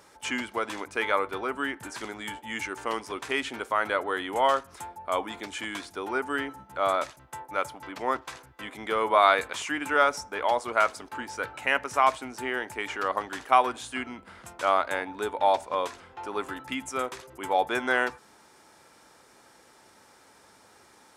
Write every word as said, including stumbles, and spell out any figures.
choose whether you want takeout or delivery. It's going to use your phone's location to find out where you are. Uh, we can choose delivery. Uh, that's what we want. You can go by a street address. They also have some preset campus options here in case you're a hungry college student uh, and live off of delivery pizza. We've all been there.